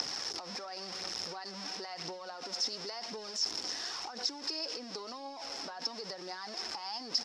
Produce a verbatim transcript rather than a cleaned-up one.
of drawing one black ball out of three black balls. और चूंकि इन दोनों बातों के दरमियान and